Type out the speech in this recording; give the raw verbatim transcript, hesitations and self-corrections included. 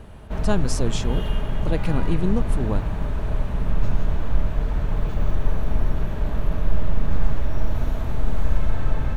Time is so short that I cannot even look for one.